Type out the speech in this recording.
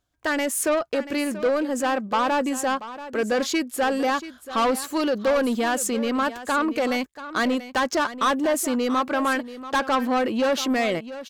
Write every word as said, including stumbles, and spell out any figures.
ताणें स एप्रिल दोन हजार बारा दिसा प्रदर्शीत जाल्ल्या हाऊसफुल दोन ह्या सिनेमांत काम केलें आनी ताच्या आदल्या सिनेमा प्रमाण ताका व्हड यश मेळ्ळें.